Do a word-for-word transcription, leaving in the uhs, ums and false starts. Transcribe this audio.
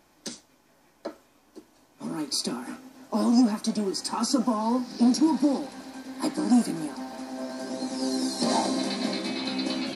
All right, Star. All you have to do is toss a ball into a bowl. I believe in you.